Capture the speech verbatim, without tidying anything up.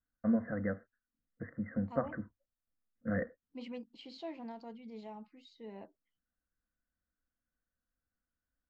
Vraiment faire gaffe. Parce qu'ils sont Ah ouais? partout. Ouais. Mais je, me- je suis sûre que j'en ai entendu déjà en plus. euh,